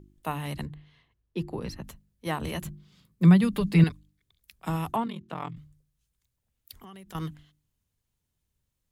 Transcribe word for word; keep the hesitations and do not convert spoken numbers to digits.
tämä heidän ikuiset jäljet. Ja mä jututin ää, Anitaa, Anitan